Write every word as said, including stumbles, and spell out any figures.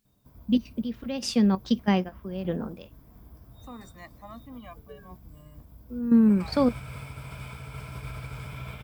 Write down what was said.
リ、リフレッシュの機会が増えるので。そうですね。楽しみは増えますね。うん、そう。